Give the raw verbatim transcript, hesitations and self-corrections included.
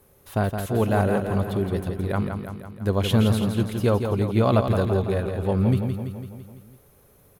För två lärare på naturvetarprogrammet. Det var kända som duktiga och kollegiala pedagoger och var mycket